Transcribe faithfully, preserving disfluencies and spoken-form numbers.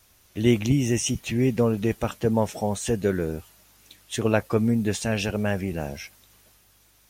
L'église est située dans le département français de l'Eure, sur la commune de Saint-Germain-Village.